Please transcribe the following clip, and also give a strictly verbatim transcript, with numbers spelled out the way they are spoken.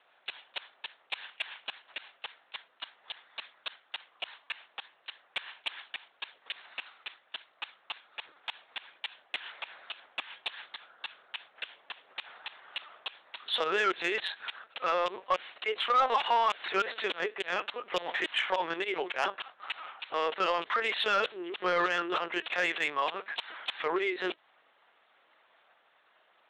So there it is. Um, it's rather hard to estimate the output voltage from the needle gap, uh, but I'm pretty certain we're around the one hundred k V mark for reasons